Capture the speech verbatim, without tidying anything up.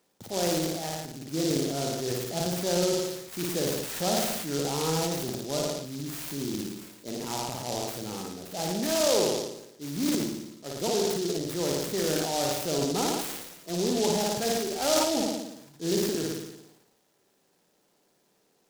play at the beginning of this episode. He says, trust your eyes and what you see in Alcoholics Anonymous. I know that you are going to enjoy Karen R. so much, and we will have plenty of listeners